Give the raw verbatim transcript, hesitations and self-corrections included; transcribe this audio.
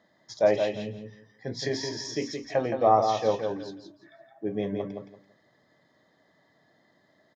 station consists of six teleblast shelters within them.